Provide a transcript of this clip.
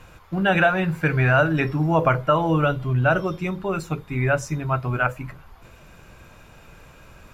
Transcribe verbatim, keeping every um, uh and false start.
Una grave enfermedad le tuvo apartado durante un largo tiempo de su actividad cinematográfica.